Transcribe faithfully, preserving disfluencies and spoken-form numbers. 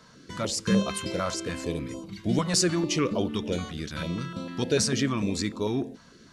pekařské a cukrářské firmy. Původně se vyučil autoklempířem, poté se živil muzikou